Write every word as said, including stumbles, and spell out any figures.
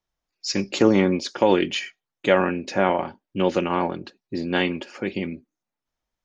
Saint Kilian's College, Garron Tower, Northern Ireland is named for him.